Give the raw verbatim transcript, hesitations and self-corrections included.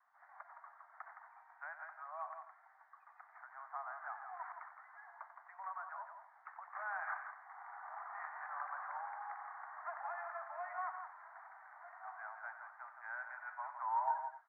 谁来者？是由他来将。进攻篮板球，不准！无界接到篮板球，再传一个，再传一个。张良带球向前，面对防守。